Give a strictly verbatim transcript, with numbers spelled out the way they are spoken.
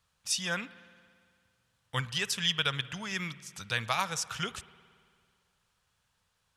und dir zuliebe, damit du eben dein wahres Glück